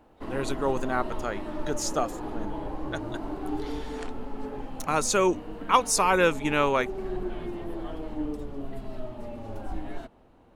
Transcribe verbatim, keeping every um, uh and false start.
There's a girl with an appetite. Good stuff, Quinn. uh, so, outside of, you know, like,